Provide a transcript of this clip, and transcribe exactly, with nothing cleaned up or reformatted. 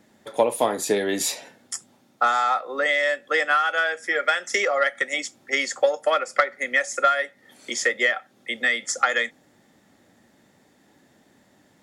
qualifying series? Uh, Leonardo Fioravanti, I reckon he's he's qualified. I spoke to him yesterday. He said, yeah, he needs eighteen